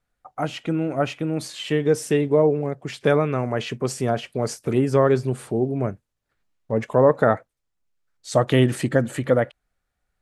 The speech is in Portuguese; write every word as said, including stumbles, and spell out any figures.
Acho que não, acho que não chega a ser igual uma costela, não. Mas, tipo assim, acho que umas três horas no fogo, mano. Pode colocar. Só que aí ele fica, fica daqui.